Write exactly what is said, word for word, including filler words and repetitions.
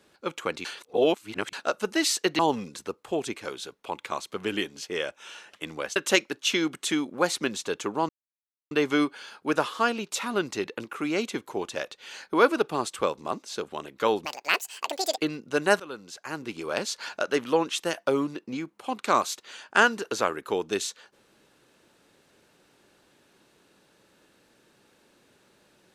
of twenty-four, you know, uh, for this beyond the porticos of podcast pavilions here in West. Take the tube to Westminster to rendezvous with a highly talented and creative quartet who over the past twelve months have won a gold medal in the Netherlands and the U S. Uh, they've launched their own new podcast, and as I record this,